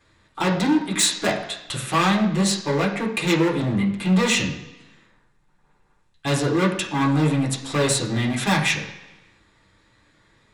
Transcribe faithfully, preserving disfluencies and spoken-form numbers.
I didn't expect to find this electric cable in mint condition, as it looked on leaving its place of manufacture.